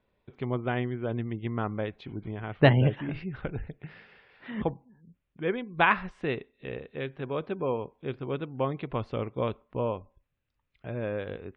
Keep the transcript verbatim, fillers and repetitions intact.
که ما زنگ میزنیم میگیم منبع چی بود این حرف. خب ببین بحث ارتباط با ارتباط بانک پاسارگاد با